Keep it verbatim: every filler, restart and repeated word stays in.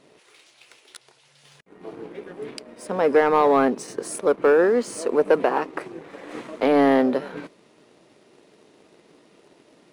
So my grandma wants slippers with a back and